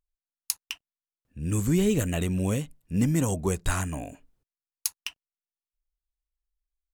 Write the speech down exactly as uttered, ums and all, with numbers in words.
Nuthu ya igana rĩmwe nĩ mĩrongo ĩtano.